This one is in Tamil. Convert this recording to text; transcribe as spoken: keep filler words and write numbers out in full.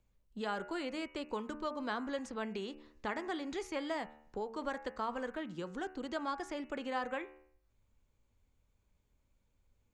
யாருக்கோ இதயத்தை கொண்டு போகும் ஆம்புலன்ஸ் வண்டி தடங்கலின்றி செல்ல போக்குவரத்து காவலர்கள் எவ்வளவு துரிதமாக செயல்படுகிறார்கள்.